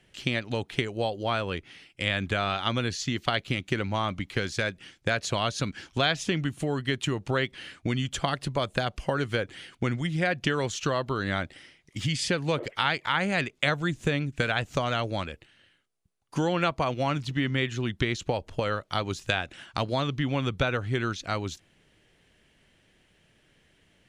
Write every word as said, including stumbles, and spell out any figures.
can't locate Walt Wiley, and uh, I'm going to see if I can't get him on because that that's awesome. Last thing before we get to a break, when you talked about that part of it, when we had Darryl Strawberry on, he said, look, I, I had everything that I thought I wanted. Growing up, I wanted to be a Major League Baseball player. I was that. I wanted to be one of the better hitters. I was